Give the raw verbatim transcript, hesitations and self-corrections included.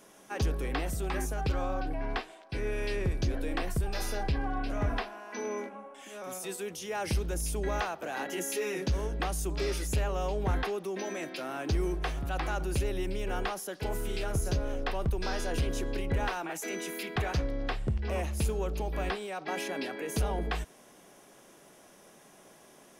Eu tô imerso nessa droga, eu tô imerso nessa droga. Preciso de ajuda sua pra descer. Nosso beijo sela um acordo momentâneo. Tratados elimina a nossa confiança. Quanto mais a gente brigar, mais quente fica. É, sua companhia baixa minha pressão.